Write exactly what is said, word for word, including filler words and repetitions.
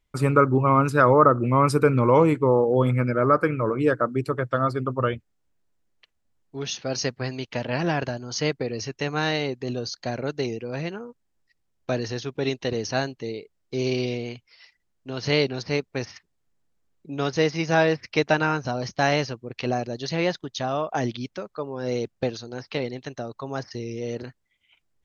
haciendo algún avance ahora, algún avance tecnológico o en general la tecnología que has visto que están haciendo por ahí? Ush, parce, pues en mi carrera la verdad no sé, pero ese tema de, de los carros de hidrógeno parece súper interesante. Eh, no sé, no sé, pues no sé si sabes qué tan avanzado está eso, porque la verdad yo sí había escuchado alguito como de personas que habían intentado como hacer